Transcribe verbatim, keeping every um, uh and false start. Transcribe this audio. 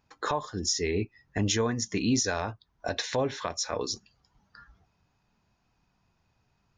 Kochelsee and joins the Isar at Wolfratshausen.